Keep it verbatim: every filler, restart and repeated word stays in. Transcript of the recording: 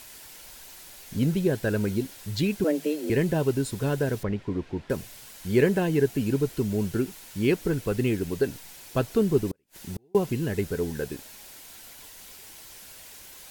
India தலைமையில் G twenty இரண்டாவது சுகாதார பணிக்குழு கூட்டம் இரண்டாயிரத்து இருபத்து மூன்று ஏப்ரல் பதினேழு முதல் பத்தொன்பது வரை கோவாவில் நடைபெறவுள்ளது.